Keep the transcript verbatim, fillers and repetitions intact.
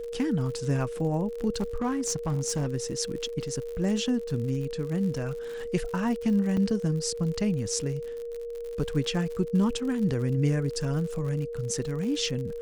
cannot therefore put a price upon services which it is a pleasure to me to render, if I can render them spontaneously, but which I could not render in mere return for any consideration,